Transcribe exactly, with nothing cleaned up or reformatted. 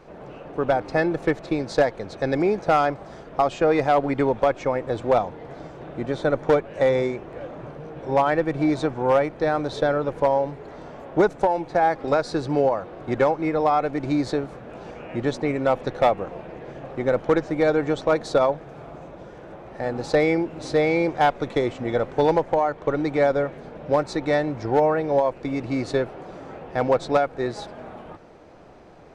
for about ten to fifteen seconds. In the meantime, I'll show you how we do a butt joint as well. You're just going to put a line of adhesive right down the center of the foam. With foam tack, less is more. You don't need a lot of adhesive. You just need enough to cover. You're going to put it together just like so. And the same, same application. You're going to pull them apart, put them together. Once again, drawing off the adhesive. And what's left is